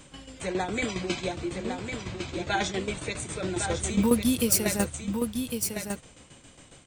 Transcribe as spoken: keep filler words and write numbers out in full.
Bogi et ses accords.